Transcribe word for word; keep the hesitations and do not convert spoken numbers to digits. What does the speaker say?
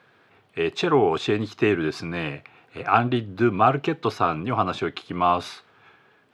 チェロを教えに来ているですねアンリ・ドゥ・マルケットさんにお話を聞きます。